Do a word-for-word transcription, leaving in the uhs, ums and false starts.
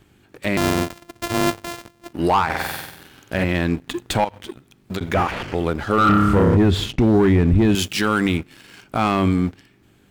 and life and talked the gospel and heard from his story and his journey. Um,